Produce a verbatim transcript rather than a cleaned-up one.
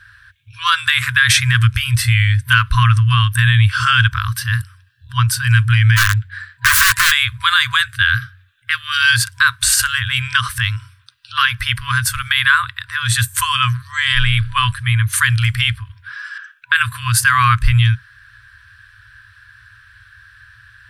One, they had actually never been to that part of the world. They'd only heard about it once in a blue moon. And secondly, when I went there, it was absolutely nothing like people had sort of made out. It was just full of really welcoming and friendly people. And of course, there are opinions